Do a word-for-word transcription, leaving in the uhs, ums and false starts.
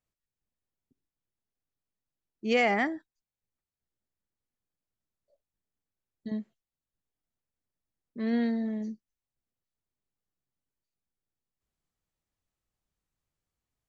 ياه. مم. مم.